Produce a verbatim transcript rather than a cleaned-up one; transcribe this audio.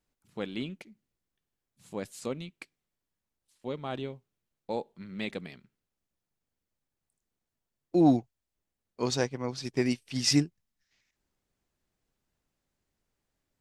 ¿Fue Link? ¿Fue Sonic? ¿Fue Mario? ¿O Mega Man? Uh, o sea que me pusiste difícil.